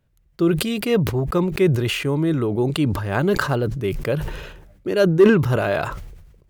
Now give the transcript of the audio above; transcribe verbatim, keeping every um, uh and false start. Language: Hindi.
तुर्की के भूकंप के दृश्यों में लोगों की भयानक हालत देखकर मेरा दिल भर आया।